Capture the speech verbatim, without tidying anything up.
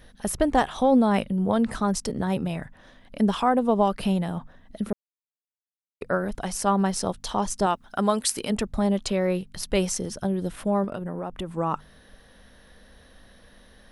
I spent that whole night in one constant nightmare, in the heart of a volcano, and from the Earth I saw myself tossed up amongst the interplanetary spaces under the form of an eruptive rock.